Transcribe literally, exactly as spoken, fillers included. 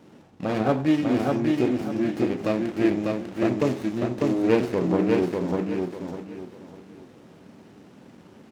My hobby my is hobby is to the dancing, dancing, dancing, rest your body, rest your body.